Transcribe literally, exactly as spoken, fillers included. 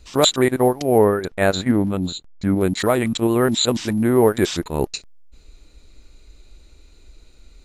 frustrated or bored, as humans do when trying to learn something new or difficult.